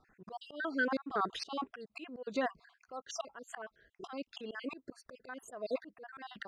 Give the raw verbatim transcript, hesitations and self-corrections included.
गोंया हांगा म्हापसा प्रिती भोजन कक्ष आसा थंय खिलानी पुस्तकां सवय भितर मेळटा.